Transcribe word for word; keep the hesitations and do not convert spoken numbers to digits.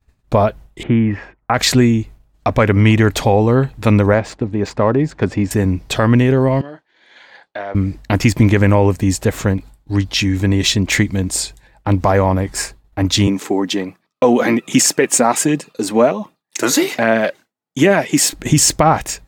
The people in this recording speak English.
but he's actually about a meter taller than the rest of the Astartes because he's in Terminator armor. Um, and he's been given all of these different rejuvenation treatments and bionics and gene forging. Oh, and he spits acid as well. Does he? Uh, yeah, he he spat